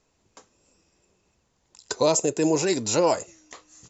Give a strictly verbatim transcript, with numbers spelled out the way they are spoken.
классный ты мужик джой